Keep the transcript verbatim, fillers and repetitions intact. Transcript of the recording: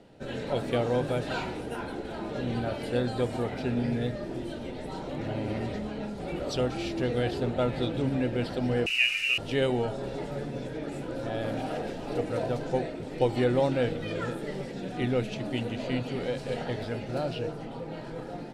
ofiarować na cel dobroczynny coś, z czego jestem bardzo dumny, bo jest to moje dzieło, co prawda po, powielone w ilości pięćdziesięciu egzemplarzy.